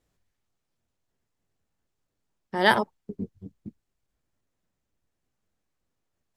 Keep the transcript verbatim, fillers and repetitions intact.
فلا هو-